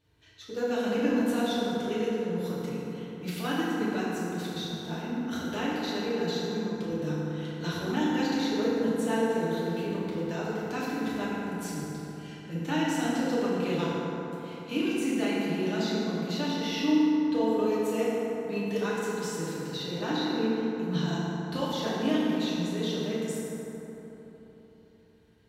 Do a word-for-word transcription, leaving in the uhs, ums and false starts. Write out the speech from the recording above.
שכותב לך, אני במצב שמטריד את מנוחתי. נפרדתי מבת זוג לפני שנתיים, אך עדיין קשה לי להשאיר עם הפרידה. לאחרונה הרגשתי שלא התנצלתי על חלקים בפרידה וכתבתי מכתב התנצלות. בינתיים שמתי אותו במגירה. היא מצידה הבהירה שהיא מרגישה ששום טוב לא יצא באינטראקציה תוספת. השאלה שלי, אם הטוב שאני ארגיש מזה שווה את